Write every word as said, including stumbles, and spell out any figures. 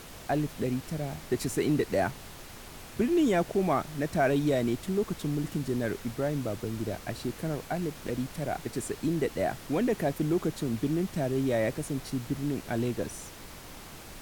alif ɗari tara da casa'in da ɗaya. Birnin ya koma na tarayya ne tun lokacin mulkin Janar Ibrahim Babangida a shekarar alif ɗari tara da casa'in da ɗaya, wanda kafin lokacin birnin tarayya ya kasance birnin a Lagos.